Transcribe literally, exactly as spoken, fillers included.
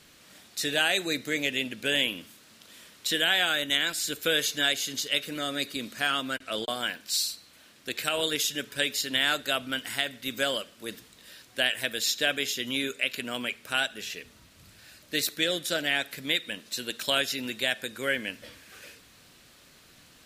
Today we bring it into being. Today I announce the First Nations Economic Empowerment Alliance, the coalition of peaks and our government have developed with that have established a new economic partnership. This builds on our commitment to the Closing the Gap agreement